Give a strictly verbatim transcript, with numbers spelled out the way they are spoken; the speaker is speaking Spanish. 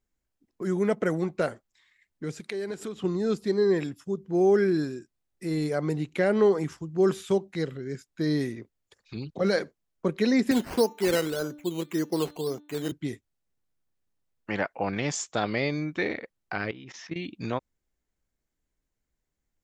Oye, una pregunta. Yo sé que allá en Estados Unidos tienen el fútbol eh, americano y fútbol soccer. Este, ¿Sí? ¿cuál es- ¿por qué le dicen soccer al, al fútbol que yo conozco, que es del pie? Mira, honestamente, ahí sí no